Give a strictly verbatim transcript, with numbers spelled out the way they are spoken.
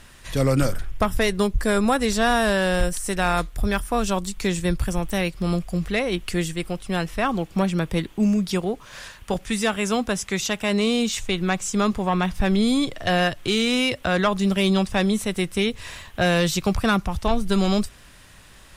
Tu as l'honneur. Parfait. Donc euh, moi déjà, euh, c'est la première fois aujourd'hui que je vais me présenter avec mon nom complet et que je vais continuer à le faire. Donc moi, je m'appelle Oumou Guiro pour plusieurs raisons, parce que chaque année, je fais le maximum pour voir ma famille euh, et euh, lors d'une réunion de famille cet été, euh, j'ai compris l'importance de mon nom de